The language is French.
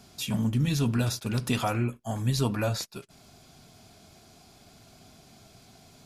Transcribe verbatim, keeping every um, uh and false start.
Du mésoblaste latéral en mésoblaste.